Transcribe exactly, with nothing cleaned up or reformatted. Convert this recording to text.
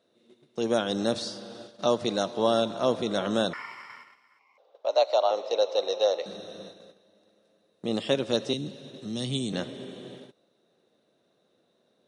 طباع النفس أو في الأقوال أو في الأعمال، فذكر أمثلة لذلك من حرفة مهينة